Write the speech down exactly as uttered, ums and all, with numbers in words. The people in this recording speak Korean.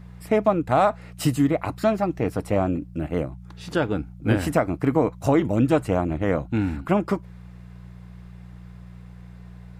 세 번 다 지지율이 앞선 상태에서 제안을 해요. 시작은. 네. 시작은. 그리고 거의 먼저 제안을 해요. 음. 그럼 그